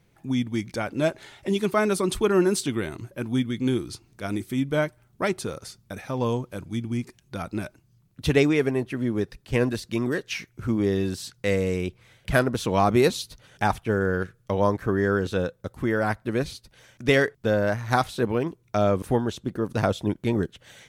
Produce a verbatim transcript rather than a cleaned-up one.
weed week dot net, and you can find us on Twitter and Instagram at weedweeknews. Got any feedback? Write to us at hello at weed week dot net. Today we have an interview with Candace Gingrich, who is a cannabis lobbyist after a long career as a, a queer activist. They're the half-sibling of former Speaker of the House, Newt Gingrich.